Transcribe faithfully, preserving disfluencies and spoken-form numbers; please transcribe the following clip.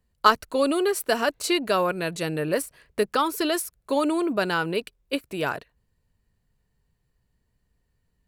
اَتھ قونوٗنَس تحت چھِ گورنر جنرلس تہٕ کونسلس قونوٗن بناونٕکۍ اختیار۔